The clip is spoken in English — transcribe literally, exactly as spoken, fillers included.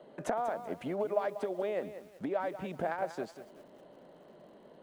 Time. If you would like to win V I P passes